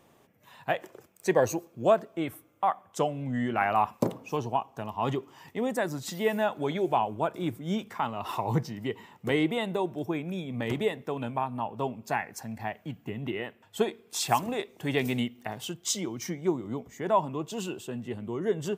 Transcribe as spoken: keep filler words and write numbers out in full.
哎，这本书《What If 二》终于来了。说实话，等了好久，因为在此期间呢，我又把《What If 一》看了好几遍，每遍都不会腻，每遍都能把脑洞再撑开一点点，所以强烈推荐给你。哎，是既有趣又有用，学到很多知识，升级很多认知，